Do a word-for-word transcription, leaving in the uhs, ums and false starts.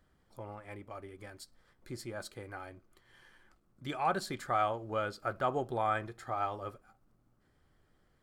monoclonal antibody against P C S K nine. The Odyssey trial was a double-blind trial of